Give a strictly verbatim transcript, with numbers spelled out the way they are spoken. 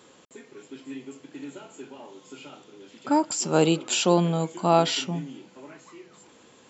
как сварить пшенную кашу